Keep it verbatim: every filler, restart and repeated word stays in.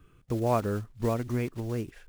The water brought a great relief.